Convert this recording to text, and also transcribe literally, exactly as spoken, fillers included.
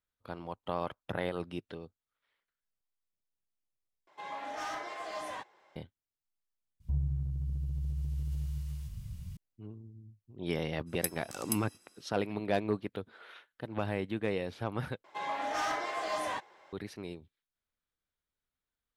bukan motor trail gitu. Ya. Hmm, iya ya, biar nggak mak- saling mengganggu gitu. Kan bahaya juga ya sama turis nih.